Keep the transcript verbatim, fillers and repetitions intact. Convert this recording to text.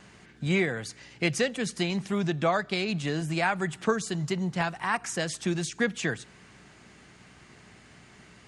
years. It's interesting, through the Dark Ages, the average person didn't have access to the Scriptures.